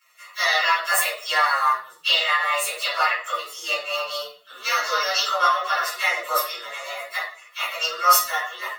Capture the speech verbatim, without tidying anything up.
rantaset ja eläläiset ja kartturit jne, niin ne on tuonut niin kova lupaus tälle vuosikymmenelle, että häntä niin nostaa kyllä